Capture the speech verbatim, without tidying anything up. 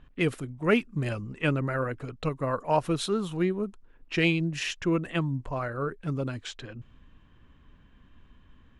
If the great men in America took our offices, we would change to an empire in the next ten.